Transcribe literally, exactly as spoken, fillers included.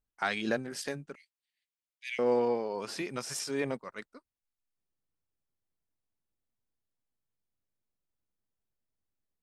águila en el centro. Pero sí, no sé si estoy en lo correcto.